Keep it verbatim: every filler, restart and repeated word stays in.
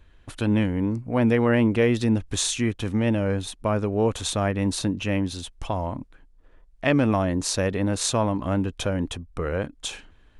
afternoon, when they were engaged in the pursuit of minnows by the waterside in Saint James's Park, Emmeline said in a solemn undertone to Bert,